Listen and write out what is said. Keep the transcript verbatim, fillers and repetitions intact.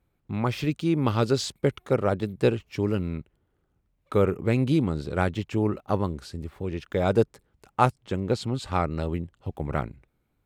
مشرقی محاذس پٮ۪ٹھ کٔر راجندر چولن کٔر وینگی منٛز راجہ چول اونگ سنٛدِ فوجٕچ قیادت تہٕ اتھ جنگس منٛز ہارنٲوِن حکمران۔